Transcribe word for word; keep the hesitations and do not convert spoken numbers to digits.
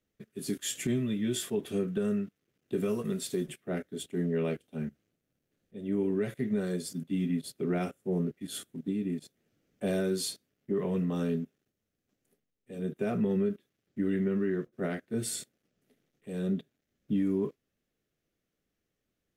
it's extremely useful to have done development stage practice during your lifetime. And you will recognize the deities, the wrathful and the peaceful deities, as your own mind. And at that moment, you remember your practice, and you